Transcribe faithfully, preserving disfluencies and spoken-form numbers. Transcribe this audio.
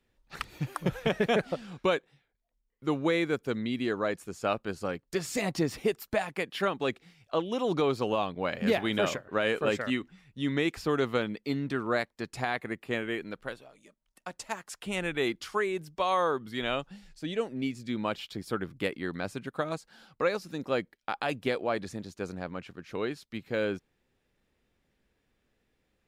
But the way that the media writes this up is like, DeSantis hits back at Trump. Like, a little goes a long way, as yeah, we know, for sure. right? For like, sure. you you make sort of an indirect attack at a candidate, and the press, oh, you attacks candidate, trades barbs, you know? So you don't need to do much to sort of get your message across. But I also think, like, I, I get why DeSantis doesn't have much of a choice, because